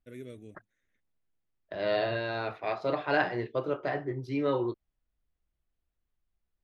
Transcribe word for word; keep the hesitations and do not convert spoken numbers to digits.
انا بجيبها جون. آه فصراحه لا، يعني الفتره بتاعت بنزيما